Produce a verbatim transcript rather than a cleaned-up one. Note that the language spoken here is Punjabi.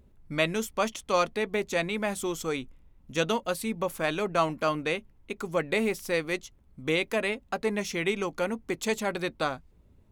ਮੈਨੂੰ ਸਪੱਸ਼ਟ ਤੌਰ 'ਤੇ ਬੇਚੈਨੀ ਮਹਿਸੂਸ ਹੋਈ ਜਦੋਂ ਅਸੀਂ ਬਫੇਲੋ ਡਾਊਨਟਾਊਨ ਦੇ ਇੱਕ ਵੱਡੇ ਹਿੱਸੇ ਵਿੱਚ ਬੇਘਰੇ ਅਤੇ ਨਸ਼ੇੜੀ ਲੋਕਾਂ ਨੂੰ ਪਿੱਛੇ ਛੱਡ ਦਿੱਤਾ।